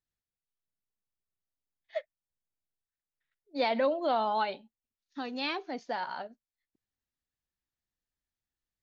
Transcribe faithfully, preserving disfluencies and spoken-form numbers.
Dạ đúng rồi. Hơi nhát, hơi sợ.